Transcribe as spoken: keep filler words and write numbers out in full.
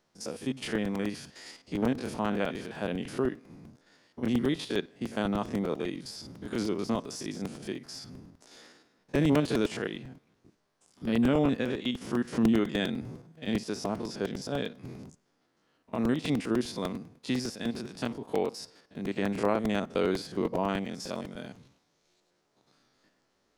a fig tree and leaf, he went to find out if it had any fruit. When he reached it, he found nothing but leaves, because it was not the season for figs. Then he went to the tree. May no one ever eat fruit from you again. And his disciples heard him say it. On reaching Jerusalem, Jesus entered the temple courts and began driving out those who were buying and selling there.